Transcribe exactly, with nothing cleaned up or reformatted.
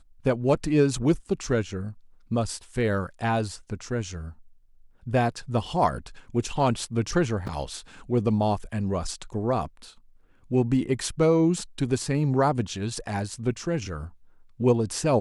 that what is with the treasure must fare as the treasure, that the heart which haunts the treasure house where the moth and rust corrupt will be exposed to the same ravages as the treasure, will itself